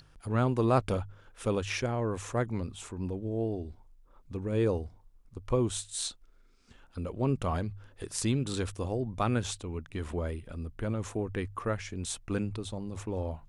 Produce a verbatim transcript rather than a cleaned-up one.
Around the latter fell a shower of fragments from the wall, the rail, the posts, and at one time it seemed as if the whole banister would give way and the pianoforte crash in splinters on the floor.